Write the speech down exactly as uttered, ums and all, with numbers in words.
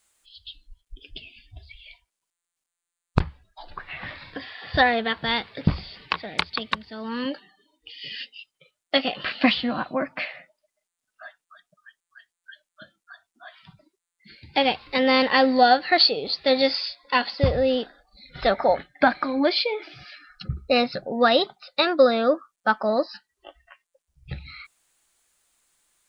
Sorry about that. It's, sorry it's taking so long. Okay, professional at work. Okay, and then I love her shoes. They're just absolutely so cool. Buckalicious. There's white and blue buckles.